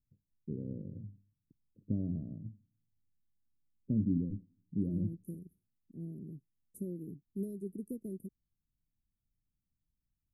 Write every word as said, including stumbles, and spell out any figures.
pero estaba tranquilo, Ah, digamos. ok. Ah, bueno, chévere. No, yo creo que acá en Colombia